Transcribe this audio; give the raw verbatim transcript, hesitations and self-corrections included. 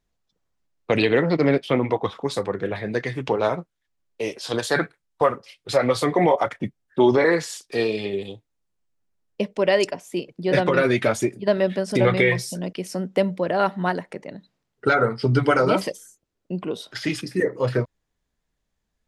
Pero yo creo que eso también suena un poco excusa, porque la gente que es bipolar eh, suele ser por, o sea, no son como actitudes eh, Esporádicas, sí, yo también, esporádicas, sí, yo también pienso lo sino que mismo, es, sino que son temporadas malas que tienen, claro, son temporadas, meses incluso. sí, sí, sí, o sea,